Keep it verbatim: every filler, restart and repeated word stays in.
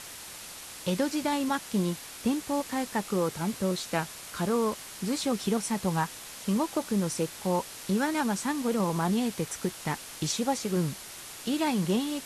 江戸時代末期に天保改革を担当した家老、図書広里が、肥後国の石工、岩永三五郎を招いて作った石橋群。以来現役